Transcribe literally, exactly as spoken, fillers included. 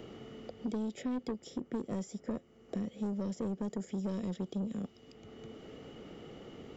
They tried to keep it a secret, but he was able to figure everything out.